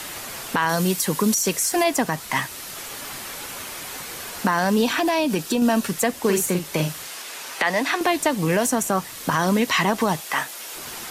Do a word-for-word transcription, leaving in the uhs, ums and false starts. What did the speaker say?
마음이 조금씩 순해져 갔다. 마음이 하나의 느낌만 붙잡고 있을 때 나는 한 발짝 물러서서 마음을 바라보았다.